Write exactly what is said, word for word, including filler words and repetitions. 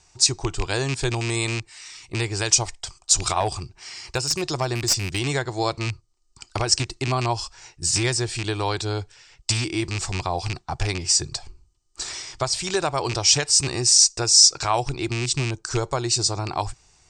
soziokulturellen Phänomen in der Gesellschaft zu rauchen. Das ist mittlerweile ein bisschen weniger geworden, aber es gibt immer noch sehr, sehr viele Leute, die eben vom Rauchen abhängig sind. Was viele dabei unterschätzen, ist, dass Rauchen eben nicht nur eine körperliche, sondern auch